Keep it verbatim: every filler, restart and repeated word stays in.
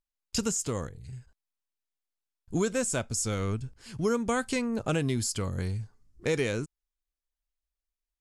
to the story. With this episode, we're embarking on a new story. It is